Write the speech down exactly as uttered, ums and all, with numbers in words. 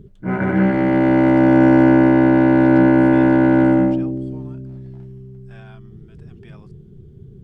zelf begonnen um, met N P L